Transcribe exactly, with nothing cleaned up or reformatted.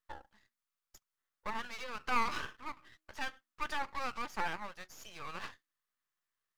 我还没有到，我才不知道过了多少，然后我就汽油了。